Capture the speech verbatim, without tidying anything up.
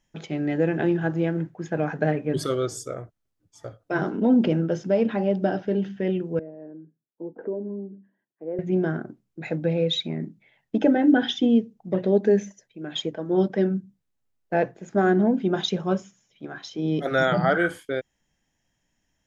يعني نادرا قوي ما حد يعمل الكوسة لوحدها كده. كوسة بس اه. صح. فممكن، بس باقي الحاجات بقى فلفل و... وكروم، الحاجات دي ما بحبهاش يعني. في كمان محشي بطاطس، في محشي طماطم، تسمع عنهم؟ في محشي خس، في محشي. انا عارف